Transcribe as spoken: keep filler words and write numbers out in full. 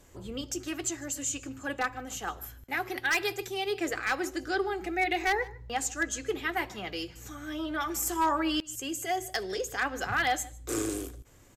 You need to give it to her so she can put it back on the shelf. Now can I get the candy because I was the good one compared to her? Yes, George, you can have that candy. Fine, I'm sorry. See, sis, at least I was honest.